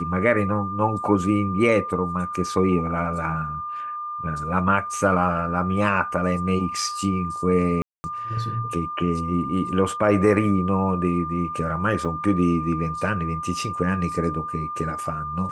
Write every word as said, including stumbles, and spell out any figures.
magari non, non così indietro, ma che so io, la, la, la, la Mazza, la, la Miata, la M X cinque, Sì. che, che i- lo Spiderino, di, di- che oramai sono più di, di venti anni, venticinque anni credo che, che la fanno.